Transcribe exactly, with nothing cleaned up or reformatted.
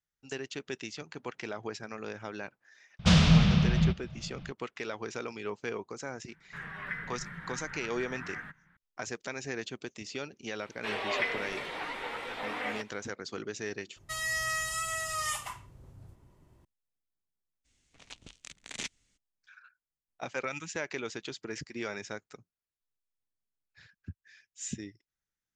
derecho de petición que porque la jueza no lo deja hablar. Un derecho de petición que porque la jueza lo miró feo, cosas así. Cos, cosa que obviamente aceptan ese derecho de petición y alargan el juicio por ahí mientras se resuelve ese derecho. Aferrándose a que los hechos prescriban, exacto. Sí.